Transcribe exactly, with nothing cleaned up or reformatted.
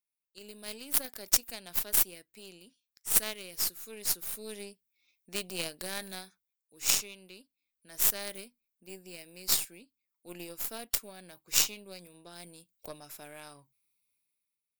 ilimaliza katika nafasi ya pili, sare ya sufuri sufuri dhidi ya Ghana, ushindi na sare dhidi ya Misri uliofuatwa na kushindwa nyumbani kwa mafarao.